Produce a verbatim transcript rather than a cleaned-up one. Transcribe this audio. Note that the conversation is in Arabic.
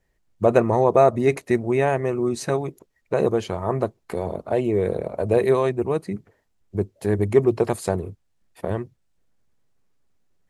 بدل ما هو بقى بيكتب ويعمل ويسوي. لا يا باشا، عندك آه، اي اداة اي اي دلوقتي بت... بتجيب له الداتا في ثانية. فاهم؟